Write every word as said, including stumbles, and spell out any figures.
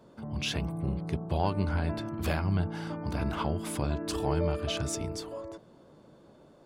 und schenken Geborgenheit, Wärme und einen Hauch voll träumerischer Sehnsucht.